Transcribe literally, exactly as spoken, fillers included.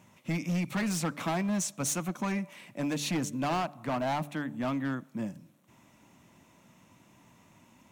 He, he praises her kindness specifically, and that she has not gone after younger men.